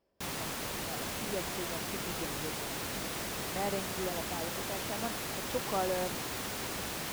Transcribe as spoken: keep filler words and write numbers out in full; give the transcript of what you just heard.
Igyekszően ki tudja jövni. Merrénk a pályafutásában, egy sokkal